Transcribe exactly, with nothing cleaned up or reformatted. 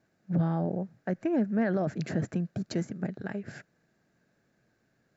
Wow, I think I've met a lot of interesting teachers in my life.